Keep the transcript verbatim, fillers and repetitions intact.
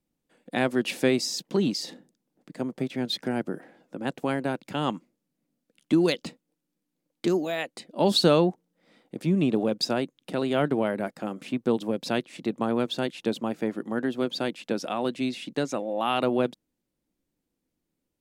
Average Face, please become a Patreon subscriber. the matt dwyer dot com. Do it. Do it. Also, if you need a website, kelly r dwyer dot com. She builds websites. She did my website. She does My Favorite Murders website. She does Ologies. She does a lot of websites.